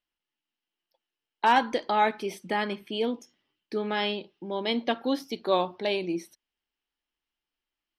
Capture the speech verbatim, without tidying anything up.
Add the artist Danny Field to my Momento Acústico playlist.